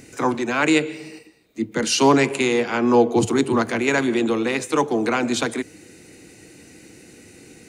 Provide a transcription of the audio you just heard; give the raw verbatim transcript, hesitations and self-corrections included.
straordinarie di persone che hanno costruito una carriera vivendo all'estero con grandi sacrifici.